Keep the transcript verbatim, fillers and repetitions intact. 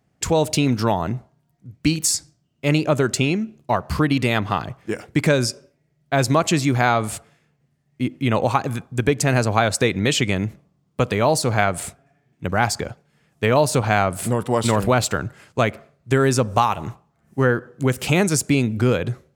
twelve-team drawn beats any other team are pretty damn high. Yeah. Because as much as you have, you know, Ohio, the Big Ten has Ohio State and Michigan, but they also have Nebraska. They also have Northwestern. Northwestern. Like, there is a bottom where with Kansas being good,